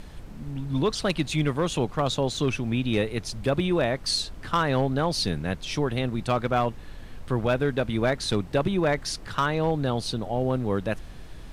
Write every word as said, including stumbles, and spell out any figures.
looks like it's universal across all social media. It's W X Kyle Nelson. That's shorthand we talk about for weather, W X. So W X Kyle Nelson, all one word. That's